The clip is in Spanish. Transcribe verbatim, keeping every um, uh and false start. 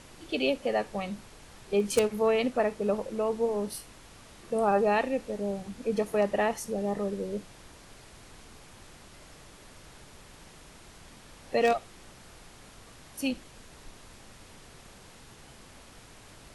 ¿Qué querías que da cuenta? Él llevó él para que los lobos los agarre, pero ella fue atrás y agarró el bebé. Pero sí,